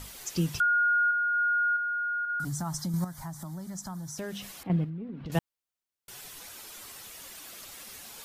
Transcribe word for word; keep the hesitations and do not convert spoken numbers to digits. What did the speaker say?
Austin, New York has the latest on the search and the new development.